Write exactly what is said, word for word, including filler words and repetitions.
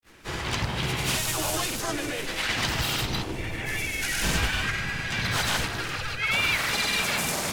Away from me!